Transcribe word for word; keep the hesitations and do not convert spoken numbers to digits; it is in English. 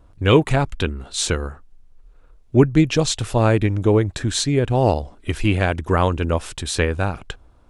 No captain, sir, would be justified in going to sea at all if he had ground enough to say that.